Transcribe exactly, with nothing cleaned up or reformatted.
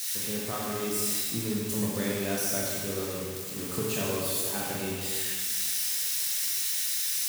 looking at properties, even from a branding aspect, you know, Coachella was happening.